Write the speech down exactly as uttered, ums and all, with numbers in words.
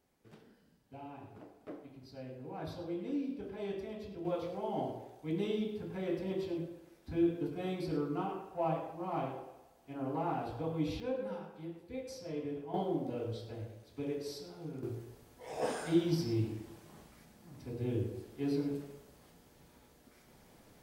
die. You can save your life. So we need to pay attention to what's wrong. We need to pay attention to the things that are not quite right in our lives. But we should not get fixated on those things. But it's so easy to do, isn't it?